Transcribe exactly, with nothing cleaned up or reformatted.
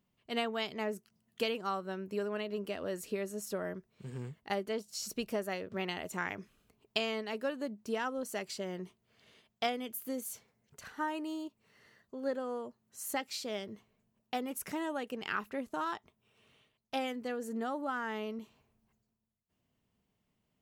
And I went and I was getting all of them. The only one I didn't get was Here's the Storm. Mm-hmm. Uh, that's just because I ran out of time. And I go to the Diablo section, and it's this tiny little section, and it's kind of like an afterthought. And there was no line.